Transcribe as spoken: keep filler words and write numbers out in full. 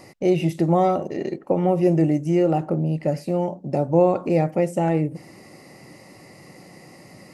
Et justement, euh, comme on vient de le dire, la communication d'abord et après ça,